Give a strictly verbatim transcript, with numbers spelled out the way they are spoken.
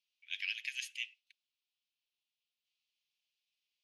كان على كذا ستيب.